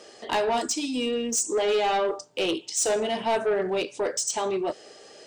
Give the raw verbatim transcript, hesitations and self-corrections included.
I want to use layout eight, so I'm going to hover and wait for it to tell me what